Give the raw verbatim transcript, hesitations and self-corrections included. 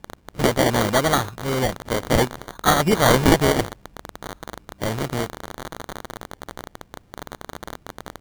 จะแต่หน่อยได้ปะล่ะคือแบบแต่แต่อ่าพี่ขอยูทูบแต่ยูทูบ